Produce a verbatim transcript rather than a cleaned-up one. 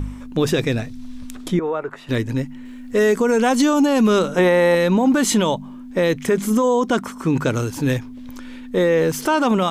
申し訳ない、気を悪くしないでね。えー、これラジオネーム、えー、紋別市の、えー、鉄道オタクくんからですね、えー、スターダムの